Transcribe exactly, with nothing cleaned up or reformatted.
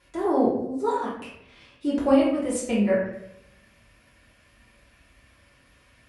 No, look! He pointed with his finger.